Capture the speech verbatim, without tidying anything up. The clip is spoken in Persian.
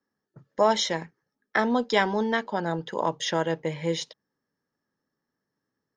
باشه، اما گمون نکنم تو آبشار بهشت